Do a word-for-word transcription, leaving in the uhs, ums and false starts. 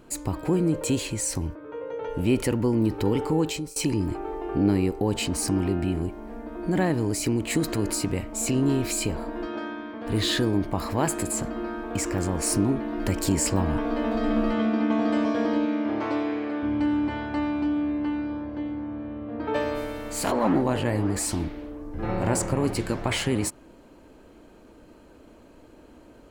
Спокойный тихий сон. Ветер был не только очень сильный, но и очень самолюбивый. Нравилось ему чувствовать себя сильнее всех. Решил он похвастаться и сказал сну такие слова. Салам, уважаемый сон, раскройте-ка пошире